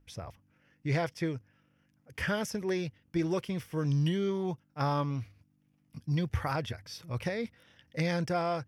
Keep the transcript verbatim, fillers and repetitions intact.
yourself. You have to constantly be looking for new, um, new projects. Okay. And, uh,